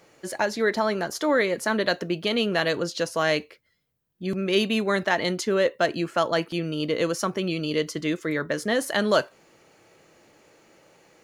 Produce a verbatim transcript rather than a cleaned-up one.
As you were telling that story, it sounded at the beginning that it was just like, you maybe weren't that into it, but you felt like you needed, it was something you needed to do for your business. And look,